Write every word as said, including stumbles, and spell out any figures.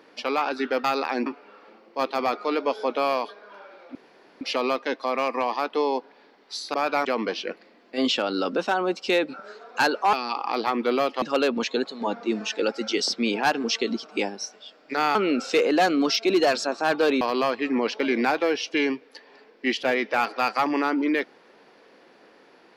انشالله از این به بعد با توکل به خدا انشالله که کارا راحت و سبد انجام بشه انشالله. بفرمایید که الان الحمدلله تا حالا مشکلات مادی، مشکلات جسمی، هر مشکلی که دیگه هستش، نه فعلا مشکلی در سفر دارید؟ حالا هیچ مشکلی نداشتیم، بیشتری دغدغه‌مون هم اینه